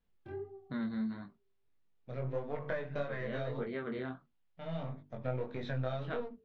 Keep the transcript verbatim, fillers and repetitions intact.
हम्म हम्म हम्म। मतलब robot type का रहेगा बढ़िया भाई, वो। बढ़िया बढ़िया। हाँ, अपना लोकेशन डाल अच्छा। दो।